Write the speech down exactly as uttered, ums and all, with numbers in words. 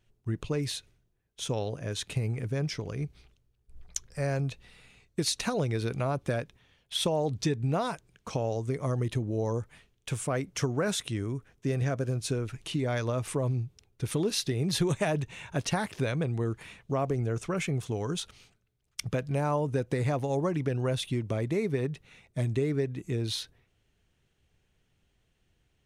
replace Saul as king eventually. And it's telling, is it not, that Saul did not call the army to war to fight to rescue the inhabitants of Keilah from the Philistines who had attacked them and were robbing their threshing floors. But now that they have already been rescued by David, and David is